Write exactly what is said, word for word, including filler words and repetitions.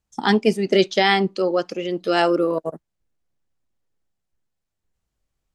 anche sui trecento quattrocento euro.